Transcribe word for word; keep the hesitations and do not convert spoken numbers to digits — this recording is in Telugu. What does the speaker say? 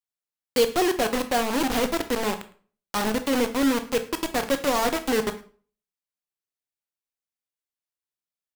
దెబ్బలు తగులుతామని భయపడుతున్నావు. అందుకే నువ్వు నీ శక్తికి తగ్గట్టు ఆడట్లేదు.